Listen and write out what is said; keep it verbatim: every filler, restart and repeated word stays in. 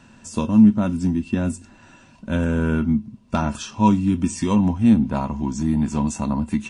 ساران می‌پردازیم یکی از بخش‌های بسیار مهم در حوزه نظام سلامت